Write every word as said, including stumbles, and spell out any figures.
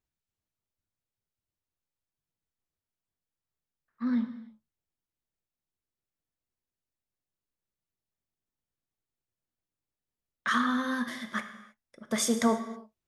はい。ああ、ま、私と